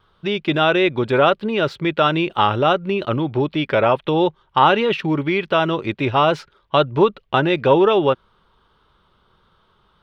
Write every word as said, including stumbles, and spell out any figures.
નદી કિનારે ગુજરાતની અસ્મિતાની આહલાદની અનુભૂતિ કરાવતો આર્ય શૂરવીરતાનો ઇતિહાસ અદ્ભુત અને ગૌરવવંત